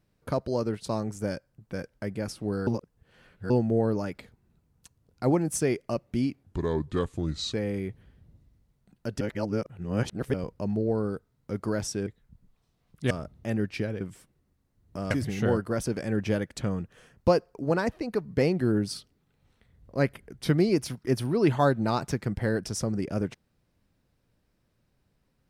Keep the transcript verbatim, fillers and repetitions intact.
a couple other songs that, that I guess were a little more like, I wouldn't say upbeat, but I would definitely say a, a more aggressive, yeah. uh, energetic, uh, excuse me, sure. more aggressive, energetic tone. But when I think of bangers, like to me, it's it's really hard not to compare it to some of the other.